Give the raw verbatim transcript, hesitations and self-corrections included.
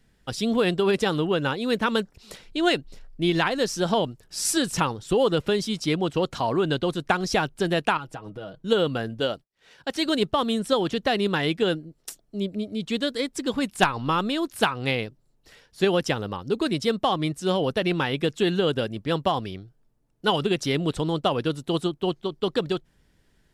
啊，新会员都会这样的问啊，因为他们，因为你来的时候，市场所有的分析节目所讨论的都是当下正在大涨的、热门的，啊，结果你报名之后，我就带你买一个，你你你觉得，哎，这个会涨吗？没有涨哎，所以我讲了嘛，如果你今天报名之后，我带你买一个最热的，你不用报名，那我这个节目从头到尾都是都是都都都根本就